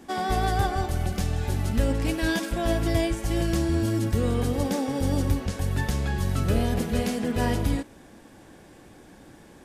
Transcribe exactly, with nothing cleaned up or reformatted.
Looking out for a place to go, where to play the right music.